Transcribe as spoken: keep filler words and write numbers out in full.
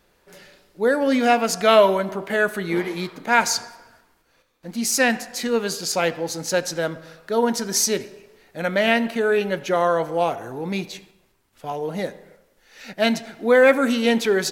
Where will you have us go and prepare for you to eat the Passover? And he sent two of his disciples and said to them, Go into the city, and a man carrying a jar of water will meet you. Follow him. And wherever he enters,